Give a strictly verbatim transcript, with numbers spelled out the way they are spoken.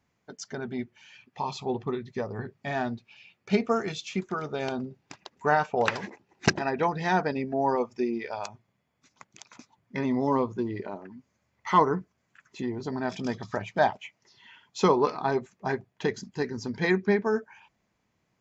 it's going to be possible to put it together. And paper is cheaper than graph oil, and I don't have any more of the uh, any more of the um, powder to use. I'm going to have to make a fresh batch. So I've I've taken taken some paper.